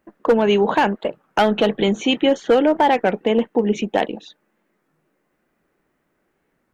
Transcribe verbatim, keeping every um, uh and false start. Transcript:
como dibujante, aunque al principio solo para carteles publicitarios.